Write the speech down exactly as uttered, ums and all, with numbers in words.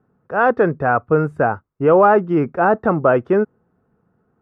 ƙaton tafinsa ya wage ƙaton bakinsa.